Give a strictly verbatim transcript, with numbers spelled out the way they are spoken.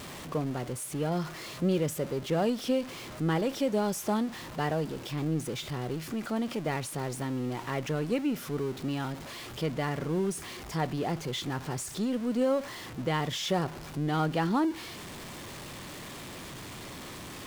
گنبد سیاه میرسه به جایی که ملک داستان برای کنیزش تعریف میکنه که در سرزمین عجایبی فرود میاد که در روز طبیعتش نفسگیر بوده و در شب ناگهان